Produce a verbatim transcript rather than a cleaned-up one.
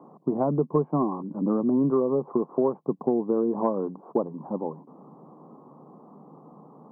We had to push on, and the remainder of us were forced to pull very hard, sweating heavily.